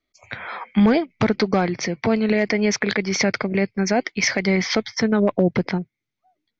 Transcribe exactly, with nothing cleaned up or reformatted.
Мы, португальцы, поняли это несколько десятков лет назад, исходя из собственного опыта.